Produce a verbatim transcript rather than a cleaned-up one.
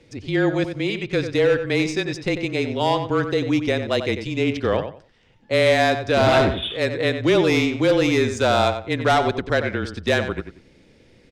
here with me because Derek Mason is taking a long birthday weekend like a teenage girl. And uh, nice. and, and Willie, Willie is uh, en route with the Predators to Denver.